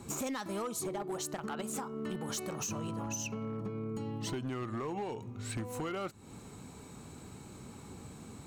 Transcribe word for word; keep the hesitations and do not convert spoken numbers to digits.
Cena de hoy será vuestra cabeza y vuestros oídos. Señor Lobo, si fueras